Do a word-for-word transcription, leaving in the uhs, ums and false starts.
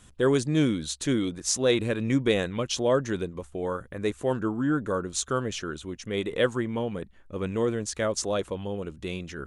There was news, too, that Slade had a new band much larger than before, and they formed a rearguard of skirmishers which made every moment of a Northern scout's life a moment of danger.